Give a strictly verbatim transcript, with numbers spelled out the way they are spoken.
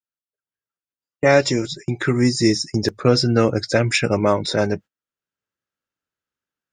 Scheduled increases in the personal exemption amount and